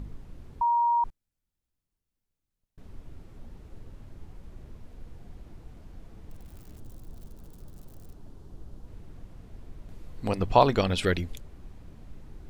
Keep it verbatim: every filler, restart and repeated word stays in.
When the polygon is ready,